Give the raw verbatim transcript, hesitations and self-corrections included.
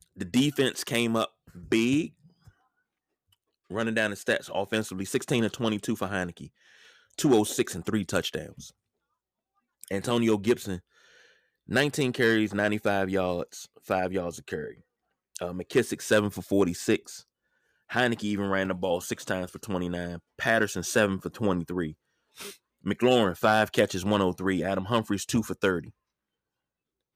The defense came up big. Running down the stats offensively, sixteen of twenty-two for Heinicke, two oh six and three touchdowns. Antonio Gibson, nineteen carries, ninety-five yards, five yards a carry. Uh, McKissick, seven for forty-six. Heinicke even ran the ball six times for twenty-nine. Patterson, seven for twenty-three. McLaurin, five catches, one oh three. Adam Humphries, two for thirty.